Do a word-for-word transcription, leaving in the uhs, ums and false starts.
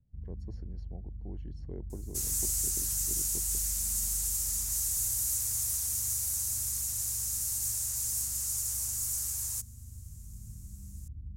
процессы не смогут получить в свое пользование большее количество ресурсов.